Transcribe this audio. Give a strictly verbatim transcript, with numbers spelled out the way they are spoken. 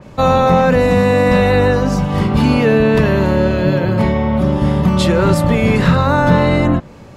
What is here just behind